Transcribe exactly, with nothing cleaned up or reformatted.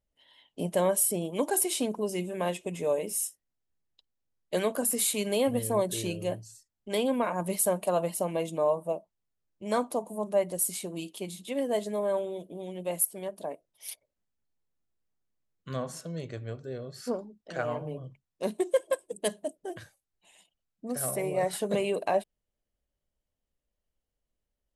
Então, assim, nunca assisti, inclusive, o Mágico de Oz. Eu nunca assisti nem a versão Meu antiga, Deus. nem uma, a versão, aquela versão mais nova. Não tô com vontade de assistir Wicked. De verdade, não é um, um universo que me atrai. Nossa, amiga, meu Deus. Hum. É, amigo. Calma, Não sei, calma. acho meio. Acho